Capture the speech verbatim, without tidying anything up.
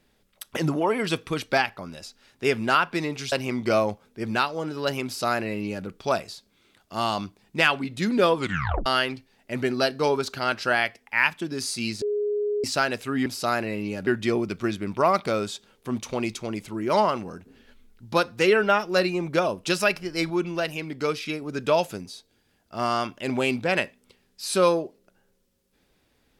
And the Warriors have pushed back on this. They have not been interested in him go. They have not wanted to let him sign in any other place. Um, now, we do know that he signed and been let go of his contract after this season. He signed a three-year sign in any other deal with the Brisbane Broncos from twenty twenty-three onward. But they are not letting him go, just like they wouldn't let him negotiate with the Dolphins um, and Wayne Bennett. So